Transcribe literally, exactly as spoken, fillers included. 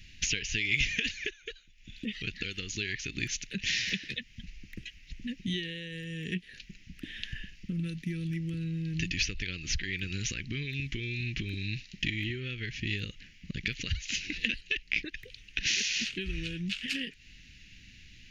start singing. With those lyrics, at least. Yay! I'm not the only one. To do something on the screen and then it's like boom, boom, boom. Do you ever feel like a plastic? You're the one.